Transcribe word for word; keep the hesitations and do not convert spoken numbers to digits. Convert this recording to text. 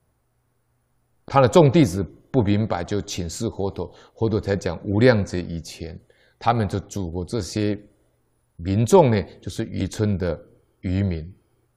他的众弟子不明白，就请示佛陀，佛陀才讲无量劫以前，他们就嘱咐这些民众呢，就是愚蠢的渔民，